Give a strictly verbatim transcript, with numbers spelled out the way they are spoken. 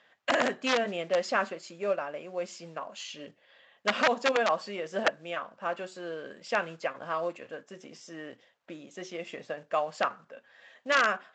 第二年的下学期又来了一位新老师，然后这位老师也是很妙，他就是像你讲的，他会觉得自己是比这些学生高尚的。那